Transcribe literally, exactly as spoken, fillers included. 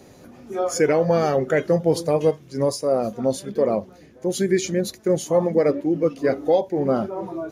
será uma, um cartão postal da, de nossa, do nosso litoral. Então são investimentos que transformam Guaratuba, que acoplam na,